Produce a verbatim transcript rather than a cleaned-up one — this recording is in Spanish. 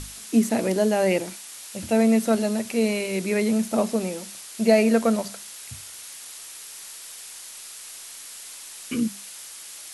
Isabela Ladera, esta venezolana que vive allá en Estados Unidos. De ahí lo conozco.